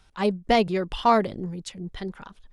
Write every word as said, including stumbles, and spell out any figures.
"I beg your pardon," returned Pencroft.